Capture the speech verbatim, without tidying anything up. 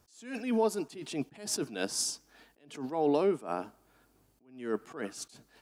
Certainly wasn't teaching passiveness and to roll over when you're oppressed.